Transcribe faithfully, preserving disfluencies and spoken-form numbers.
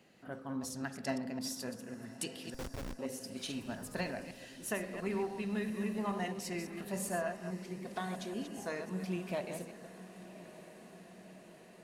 economists and academic and just a, a ridiculous list of achievements. But anyway, so we will be move, moving on then to Professor Mutlika Banerjee. So Mutlika is a